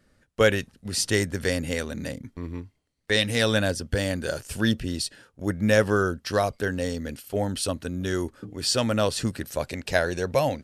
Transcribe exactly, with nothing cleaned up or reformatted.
but it stayed the Van Halen name. Mm-hmm. Van Halen as a band, a three-piece, would never drop their name and form something new with someone else who could fucking carry their bone.